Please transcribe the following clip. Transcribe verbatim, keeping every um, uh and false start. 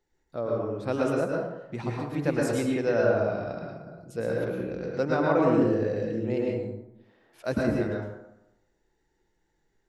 او المثلث ده بيحطين فيه تماثيل كده، زي في ال... ده المعمار ال- اليوناني في اثينا يعني.